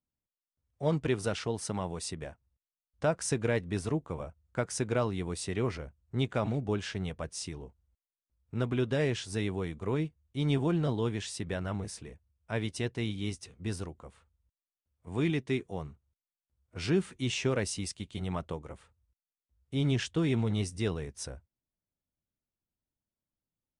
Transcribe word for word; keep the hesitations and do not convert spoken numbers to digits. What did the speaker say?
Он превзошел самого себя. Так сыграть Безрукова, как сыграл его Сережа, никому больше не под силу. Наблюдаешь за его игрой и невольно ловишь себя на мысли, а ведь это и есть Безруков. Вылитый он. Жив еще российский кинематограф. И ничто ему не сделается.